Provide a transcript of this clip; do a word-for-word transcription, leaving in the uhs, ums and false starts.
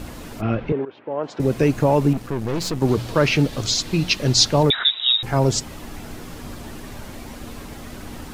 uh, in response to what they call the pervasive repression of speech and scholarship in Palestine.